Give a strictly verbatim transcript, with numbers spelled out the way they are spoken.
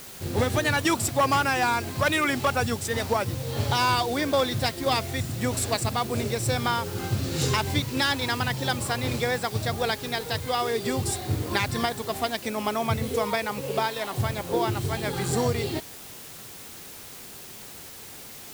Umefanya na Jux kwa maana ya kwa nini ulimpata Jux ilikuwaje? Ah, uh, wimbo ulitakiwa afit Jux kwa sababu ningesema afit nani na maana kila msanii ningeweza kuchagua, lakini alitakiwa awe Jux na hatimaye tukafanya kinoma noma. Ni mtu ambaye namkubali, anafanya poa, anafanya vizuri.